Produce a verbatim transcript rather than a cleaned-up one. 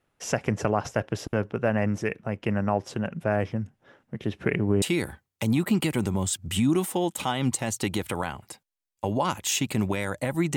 second to last episode, but then ends it like in an alternate version, which is pretty weird. Here, and you can get her the most beautiful time-tested gift around. A watch she can wear every day.